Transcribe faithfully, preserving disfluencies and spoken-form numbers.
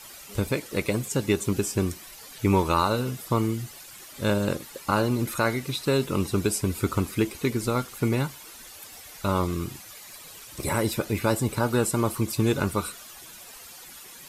Perfekt, ergänzt, hat jetzt ein bisschen die Moral von äh, allen in Frage gestellt und so ein bisschen für Konflikte gesorgt, für mehr. Ähm, ja, ich, ich weiß nicht, Kaguya-sama funktioniert einfach